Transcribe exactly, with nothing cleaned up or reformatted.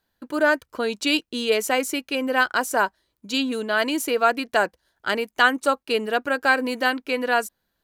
मणिपुरांत खंयचींय ईएसआयसी केंद्रां आसा जीं युनानी सेवा दितात आनी तांचो केंद्र प्रकार निदान केंद्र आसा?